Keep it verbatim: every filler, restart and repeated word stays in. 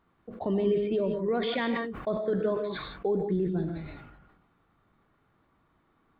community of Russian Orthodox Old Believers.